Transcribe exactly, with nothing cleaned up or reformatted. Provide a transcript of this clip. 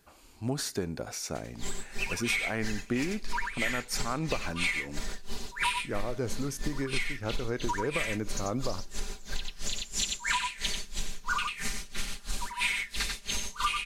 muss denn das sein? Es ist ein Bild von einer Zahnbehandlung. Ja, das Lustige ist, ich hatte heute selber eine Zahnbehandlung.